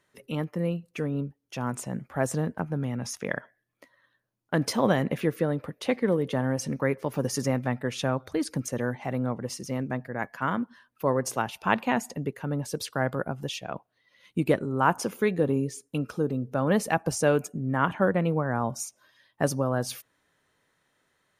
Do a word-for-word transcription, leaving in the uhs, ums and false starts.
Anthony Dream Johnson, president of the Manosphere. Until then, if you're feeling particularly generous and grateful for the Suzanne Venker Show, please consider heading over to suzannevenker.com forward slash podcast and becoming a subscriber of the show. You get lots of free goodies, including bonus episodes not heard anywhere else, as well as